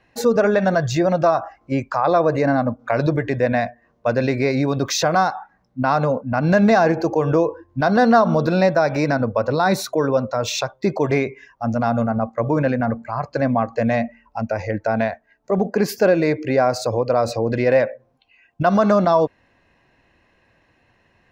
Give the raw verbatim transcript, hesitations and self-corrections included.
ಸೋದರಲ್ಲೇ ನನ್ನ ಜೀವನದ ಈ ಕಾಲಾವಧಿಯನ್ನು ನಾನು ಕಳೆದು ಬಿಟ್ಟಿದ್ದೇನೆ. ಬದಲಿಗೆ ಈ ಒಂದು ಕ್ಷಣ ನಾನು ನನ್ನನ್ನೇ ಅರಿತುಕೊಂಡು ನನ್ನನ್ನು ಮೊದಲನೇದಾಗಿ ನಾನು ಬದಲಾಯಿಸಿಕೊಳ್ಳುವಂಥ ಶಕ್ತಿ ಕೊಡಿ ಅಂತ ನಾನು ನನ್ನ ಪ್ರಭುವಿನಲ್ಲಿ ನಾನು ಪ್ರಾರ್ಥನೆ ಮಾಡ್ತೇನೆ ಅಂತ ಹೇಳ್ತಾನೆ. ಪ್ರಭು ಕ್ರಿಸ್ತರಲ್ಲಿ ಪ್ರಿಯ ಸಹೋದರ ಸಹೋದರಿಯರೇ, ನಮ್ಮನ್ನು ನಾವು